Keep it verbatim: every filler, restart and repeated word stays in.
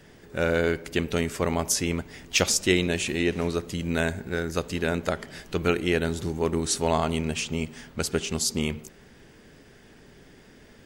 k těmto informacím častěji než jednou za, týdne, za týden, tak to byl i jeden z důvodů svolání dnešní bezpečnostní